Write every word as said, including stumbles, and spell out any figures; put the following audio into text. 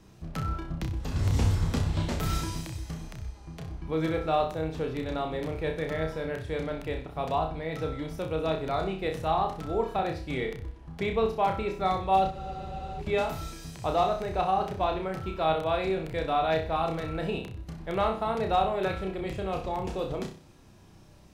वज़ीर इत्तलात शर्जील इनाम मेमन कहते हैं सेनेट चेयरमैन के इंतखाबात में जब यूसुफ रजा गिलानी के साथ वोट खारिज किए पीपल्स पार्टी इस्लामाबाद किया। अदालत ने कहा कि पार्लियामेंट की कार्रवाई उनके दायरे कार में नहीं। इमरान खान इदारों, इलेक्शन कमीशन और कौम को धमकी